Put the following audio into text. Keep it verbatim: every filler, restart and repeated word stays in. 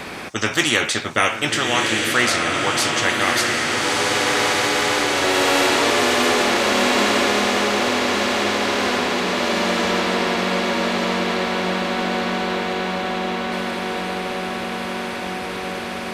with a video tip about interlocking phrasing in the works of Tchaikovsky.